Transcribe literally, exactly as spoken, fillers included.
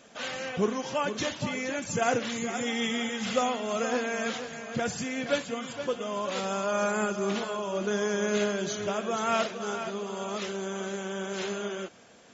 رو خاک تیر سرمیزاره کسی به جز خدا از حالش خبر نداره.